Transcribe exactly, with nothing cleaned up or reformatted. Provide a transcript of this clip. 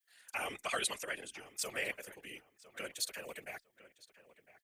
Um, the hardest month to write in is June, so May I think will be good, just to kind of looking back.